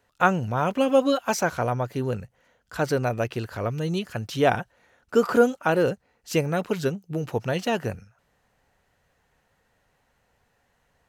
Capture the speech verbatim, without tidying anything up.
आं माब्लाबाबो आसा खालामाखैमोन खाजोना दाखिल खालामनायनि खान्थिया गोख्रों आरो जेंनाफोरजों बुंफबनाय जागोन।